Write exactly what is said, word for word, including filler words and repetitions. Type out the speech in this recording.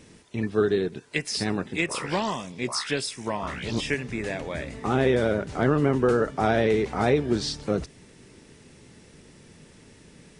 inverted it's, camera controller. It's wrong. It's just wrong. It shouldn't be that way. I uh, I remember I I was. Uh,